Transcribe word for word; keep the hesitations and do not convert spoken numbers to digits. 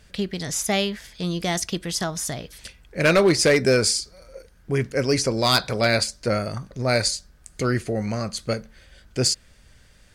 keeping us safe, and you guys keep yourselves safe. And I know we say this, we've at least a lot the last uh, last three, four months, but this